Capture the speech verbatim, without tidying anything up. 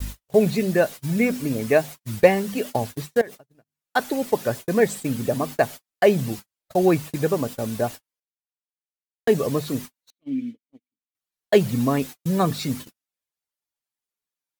ꯍꯣꯡꯖꯤꯟꯗ ꯂꯦꯞꯂꯤꯉꯩꯗ ꯕꯦꯡꯛꯀꯤ ꯑꯣꯐꯤꯁꯔ ꯑꯗꯨꯅ ꯑꯇꯣꯞꯄ ꯀꯁꯇꯃꯔꯁꯤꯡꯒꯤꯗꯃꯛꯇ ꯑꯩꯕꯨ ꯊꯑꯣꯏꯈꯤꯗꯕ ꯃꯇꯝꯗ ꯑꯩꯕꯨ ꯑꯃꯁꯨꯡ ꯑꯩꯒꯤ ꯃꯥꯏ ꯉꯥꯡꯁꯤꯟꯈꯤ꯫